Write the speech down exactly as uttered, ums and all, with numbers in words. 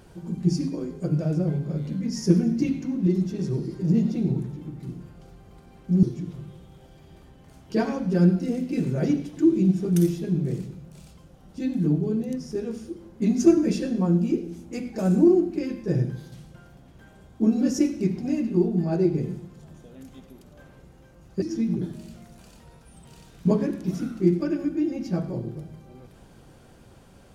किसी को अंदाज़ा होगा कि भी सेवेंटी टू लिंचेस हो गए, लिंचिंग हो चुकी। क्या आप जानते हैं कि राइट टू इंफॉर्मेशन में जिन लोगों ने सिर्फ इंफॉर्मेशन मांगी एक कानून के तहत, उनमें से कितने लोग मारे गए? थ्री लोग, मगर किसी पेपर में भी नहीं छापा होगा।